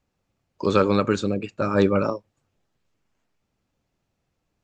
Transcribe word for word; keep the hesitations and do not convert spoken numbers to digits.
cosa con la persona que estaba ahí parado.